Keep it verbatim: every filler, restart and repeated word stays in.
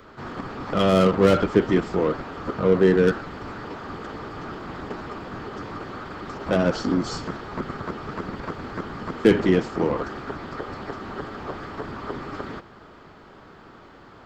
Uh, we're at the fiftieth floor. Elevator passes fiftieth floor.